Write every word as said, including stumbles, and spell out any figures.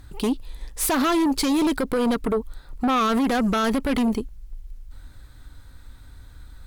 కి సహాయం చెయ్యలేకపోయినప్పుడు మా ఆవిడ బాధపడింది.